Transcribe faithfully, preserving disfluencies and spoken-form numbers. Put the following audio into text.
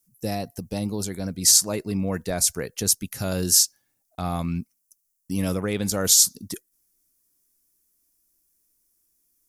that the Bengals are going to be slightly more desperate just because, um, you know, the Ravens are